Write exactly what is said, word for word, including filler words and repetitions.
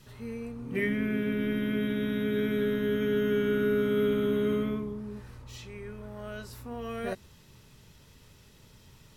He knew she was for